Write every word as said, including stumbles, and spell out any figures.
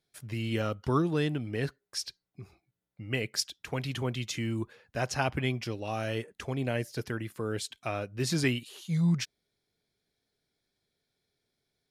the uh, Berlin Mixed Mixed twenty twenty-two. That's happening July twenty-ninth to thirty-first. Uh, this is a huge